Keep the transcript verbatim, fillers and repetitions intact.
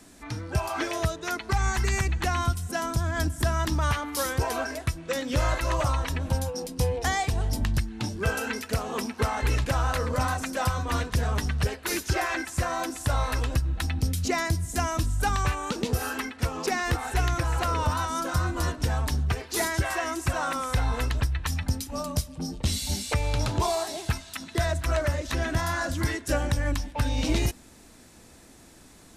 You're the prodigal son, son, my friend. Then you're the one. Hey, run, come, prodigal Rasta man, come. Make we chant some song, chant some song, run, come, chant some song, Rasta man, come. Chant some song. Whoa. Boy, desperation has returned.